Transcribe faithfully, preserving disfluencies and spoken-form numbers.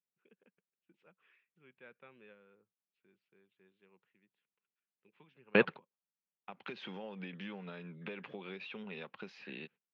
C'est ça. Ils ont été atteints, mais heu, c'est c'est j'ai j'ai repris vite. Donc faut que je m'y remette, Ap quoi. après souvent au début on a une belle progression et après c'est